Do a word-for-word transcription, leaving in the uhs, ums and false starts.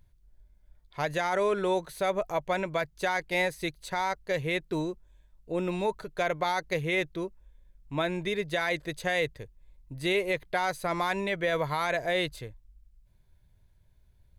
हजारो लोकसभ अपन बच्चाकेँ शिक्षाक हेतु उन्मुख करबाक हेतु मन्दिर जाइत छथि जे एकटा सामान्य व्यवहार अछि।